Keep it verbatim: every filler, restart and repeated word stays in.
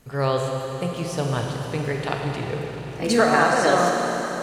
Girls, thank you so much. It's been great talking to you. Thanks for having us.